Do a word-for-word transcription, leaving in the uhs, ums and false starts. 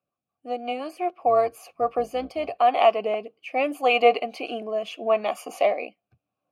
The news reports were presented unedited, translated into English when necessary.